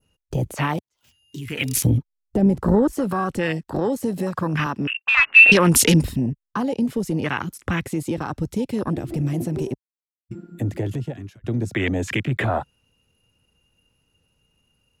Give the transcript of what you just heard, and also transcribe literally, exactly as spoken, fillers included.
der Zeit ihre Impfung. Damit große Worte große Wirkung haben. Wir uns impfen. Alle Infos in Ihrer Arztpraxis, Ihrer Apotheke und auf gemeinsam geimpft. Entgeltliche Einschaltung des B M S G P K.